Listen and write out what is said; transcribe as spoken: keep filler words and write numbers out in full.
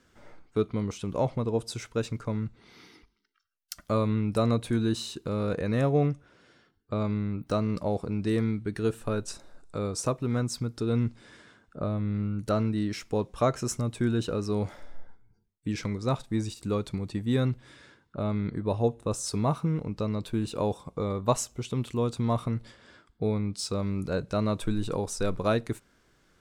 wird man bestimmt auch mal drauf zu sprechen kommen. Ähm, dann natürlich äh, Ernährung, ähm, dann auch in dem Begriff halt äh, Supplements mit drin, ähm, dann die Sportpraxis natürlich, also wie schon gesagt, wie sich die Leute motivieren, ähm, überhaupt was zu machen und dann natürlich auch, äh, was bestimmte Leute machen und ähm, dann natürlich auch sehr breit gefächert.